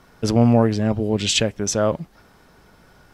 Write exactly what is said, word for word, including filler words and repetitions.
As one more example, we'll just check this out.